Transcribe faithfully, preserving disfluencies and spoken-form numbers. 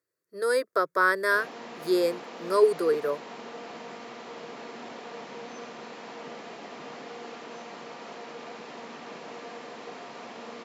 ꯅꯣꯏ ꯄꯄꯥꯅ ꯌꯦꯟ ꯉꯧꯗꯣꯏꯔꯣ?